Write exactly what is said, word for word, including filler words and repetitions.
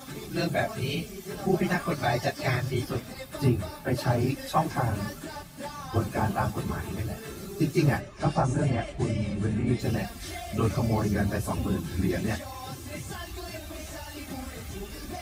เรื่องแบบนี้ผู้พิทักษ์กฎหมายจัดการดีสุดจริงไปใช้ช่องทางกฎการตามกฎหมายนี่แหละจริงๆอ่ะถ้าฟังเรื่องเนี้ยคุณเวนดี้ใช่ไหมโดนขโมยเงินไปสองหมื่นเหรียญเนี่ย